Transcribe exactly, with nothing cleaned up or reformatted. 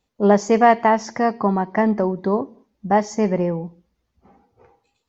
La seva tasca com a cantautor va ser breu.